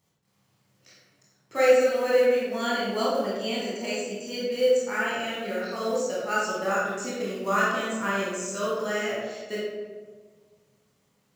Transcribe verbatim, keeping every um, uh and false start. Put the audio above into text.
Praise the Lord, everyone, and welcome again to Tasty Tidbits. I am your host, Apostle Doctor Tiffany Watkins. I am so glad that